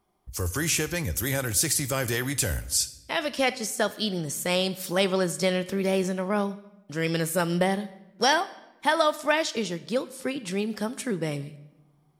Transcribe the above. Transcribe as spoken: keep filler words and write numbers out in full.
For free shipping and three sixty-five day returns. Ever catch yourself eating the same flavorless dinner three days in a row? Dreaming of something better? Well, HelloFresh is your guilt-free dream come true, baby.